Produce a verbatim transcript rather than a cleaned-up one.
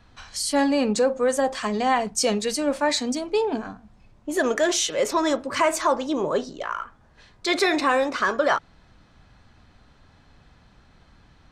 轩丽，你这不是在谈恋爱，简直就是发神经病啊！你怎么跟史维聪那个不开窍的一模一样？这正常人谈不了。